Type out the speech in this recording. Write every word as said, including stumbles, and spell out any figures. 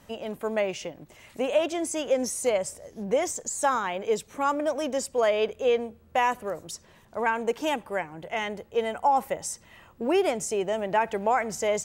information. The agency insists this sign is prominently displayed in bathrooms, around the campground, and in an office. We didn't see them, and Doctor Martin says